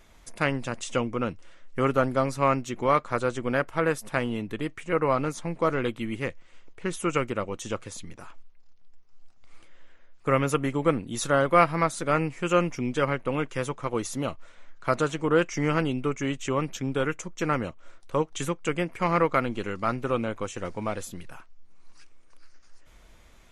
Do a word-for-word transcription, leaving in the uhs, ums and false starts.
팔레스타인 자치정부는 요르단강 서안지구와 가자지구 내 팔레스타인인들이 필요로 하는 성과를 내기 위해 필수적이라고 지적했습니다. 그러면서 미국은 이스라엘과 하마스 간 휴전 중재 활동을 계속하고 있으며 가자지구로의 중요한 인도주의 지원 증대를 촉진하며 더욱 지속적인 평화로 가는 길을 만들어낼 것이라고 말했습니다.